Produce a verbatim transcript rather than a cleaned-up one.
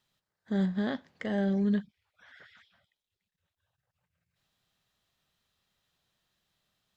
Ajá, cada uno.